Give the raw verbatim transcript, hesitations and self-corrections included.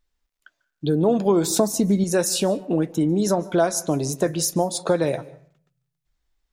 De nombreuses sensibilisations ont été mises en place dans les établissements scolaires.